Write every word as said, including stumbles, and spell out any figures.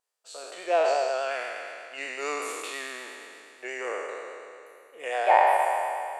So in two thousand nine, you moved to New York. And yes.